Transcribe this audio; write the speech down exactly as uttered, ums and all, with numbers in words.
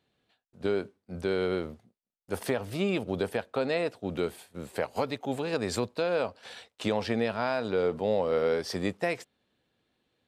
de, de, de faire vivre ou de faire connaître ou de faire redécouvrir des auteurs qui, en général, bon, euh, c'est des textes.